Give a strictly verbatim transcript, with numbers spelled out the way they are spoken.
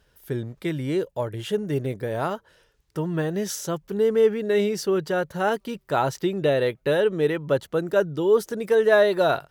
Film के लिए audition देने गया तो मैंने सपने में भी नहीं सोचा था कि कास्टिंग डायरेक्टर मेरे बचपन का दोस्त निकल जाएगा।